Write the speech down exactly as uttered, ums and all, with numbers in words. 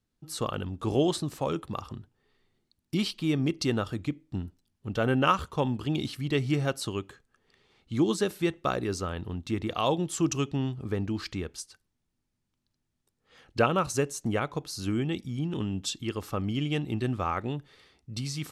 zu einem großen Volk machen. Ich gehe mit dir nach Ägypten, und deine Nachkommen bringe ich wieder hierher zurück. Josef wird bei dir sein und dir die Augen zudrücken, wenn du stirbst.« Danach setzten Jakobs Söhne ihn und ihre Familien in den Wagen, die sie